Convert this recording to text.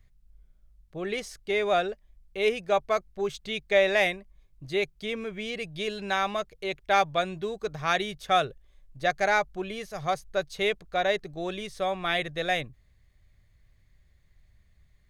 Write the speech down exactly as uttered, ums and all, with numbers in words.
Police केवल एहि गपक पुष्टि कयलनि जे किमवीर गिल नामक एकटा बन्दूकधारी छल जकरा पुलिस हस्तक्षेप करैत गोलीसँ मारि देलनि।